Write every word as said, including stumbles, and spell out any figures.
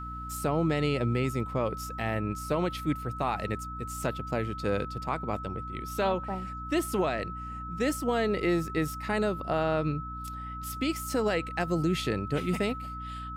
So many amazing quotes and so much food for thought, and it's it's such a pleasure to to talk about them with you. So okay. this one, this one is is kind of um, speaks to like evolution, don't you think?